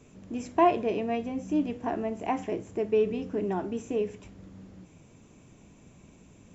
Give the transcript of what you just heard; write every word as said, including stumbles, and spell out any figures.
Despite the emergency department's efforts the baby could not be saved